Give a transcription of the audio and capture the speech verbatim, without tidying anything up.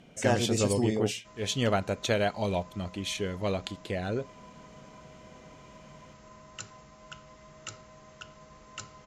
és ez a logikus, és nyilván tehát csere alapnak is valaki kell.